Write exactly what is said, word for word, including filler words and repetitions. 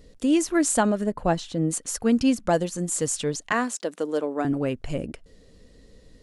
These were some of the questions Squinty's brothers and sisters asked of the little runaway pig.